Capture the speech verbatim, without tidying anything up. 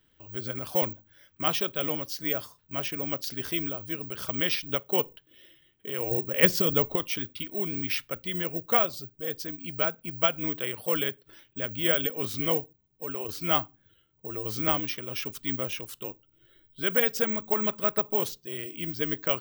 וזה נכון, מה שאתה לא מצליח, מה שלא מצליחים להעביר בחמש דקות או בעשר דקות של טיעון משפטי מרוכז, בעצם איבד, איבדנו את היכולת להגיע לאוזנו או לאוזנה או לאוזנם של השופטים והשופטות. זה בעצם כל מטרת הפוסט, אם זה מקרקעין.